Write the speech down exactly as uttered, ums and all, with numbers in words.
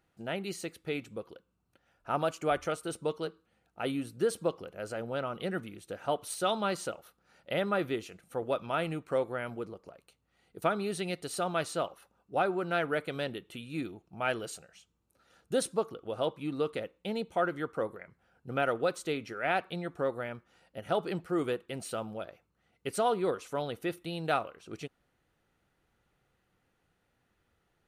ninety-six page booklet. How much do I trust this booklet? I used this booklet as I went on interviews to help sell myself and my vision for what my new program would look like. If I'm using it to sell myself, why wouldn't I recommend it to you, my listeners? This booklet will help you look at any part of your program, no matter what stage you're at in your program, and help improve it in some way. It's all yours for only fifteen dollars, which